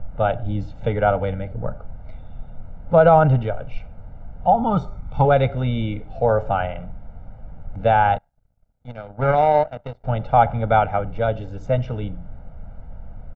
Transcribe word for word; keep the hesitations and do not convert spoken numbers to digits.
but he's figured out a way to make it work. But on to Judge. Almost poetically horrifying that, you know, we're all at this point talking about how Judge is essentially